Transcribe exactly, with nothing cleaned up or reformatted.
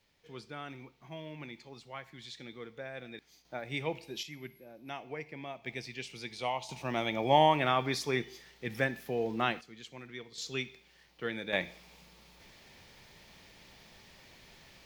was done. He went home and he told his wife he was just going to go to bed, and that uh, he hoped that she would uh, not wake him up because he just was exhausted from having a long and obviously eventful night. So he just wanted to be able to sleep during the day.